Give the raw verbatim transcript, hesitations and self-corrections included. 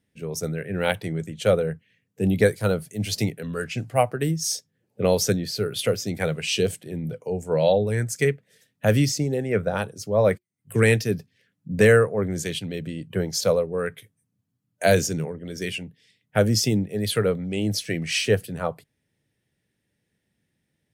individuals and they're interacting with each other, then you get kind of interesting emergent properties. And all of a sudden you sort of start seeing kind of a shift in the overall landscape. Have you seen any of that as well? Like, granted, their organization may be doing stellar work as an organization. Have you seen any sort of mainstream shift in how people